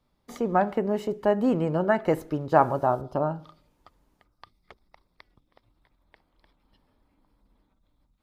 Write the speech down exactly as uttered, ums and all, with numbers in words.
Sì, ma anche noi cittadini non è che spingiamo tanto, eh.